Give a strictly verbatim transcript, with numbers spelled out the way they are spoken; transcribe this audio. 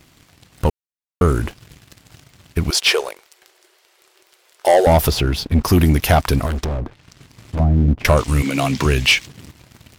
But what I heard, it was chilling. All officers, including the captain, are dead, lying in chart room and on bridge.